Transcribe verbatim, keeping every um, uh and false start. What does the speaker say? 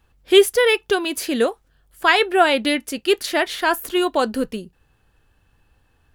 Hysterectomy ছিল ফাইব্রয়েডের চিকিৎসার শাস্ত্রীয় পদ্ধতি।